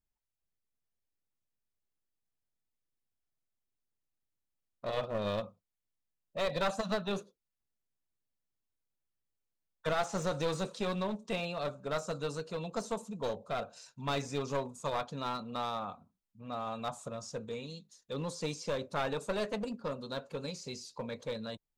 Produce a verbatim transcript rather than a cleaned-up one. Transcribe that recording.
Aham. É, graças a Deus. Graças a Deus aqui eu não tenho. ah, Graças a Deus aqui eu nunca sofri golpe, cara. Mas eu já ouvi falar que na, na, na, na França é bem. Eu não sei se a Itália. Eu falei até brincando, né? Porque eu nem sei se, como é que é na